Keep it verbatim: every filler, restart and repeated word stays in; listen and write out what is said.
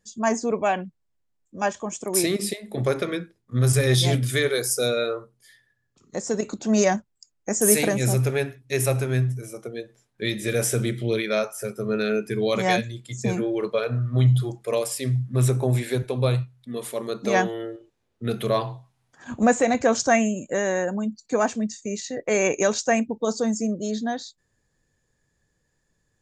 mais urbano, mais construído. Sim, sim, completamente. Mas é giro Yeah. de ver essa. Essa dicotomia, essa Sim, diferença. exatamente, exatamente, exatamente. Eu ia dizer essa bipolaridade, de certa maneira, ter o Yeah. orgânico e ter Sim. o urbano muito próximo, mas a conviver tão bem, de uma forma Yeah. tão natural. Uma cena que eles têm, eh, muito, que eu acho muito fixe, é eles têm populações indígenas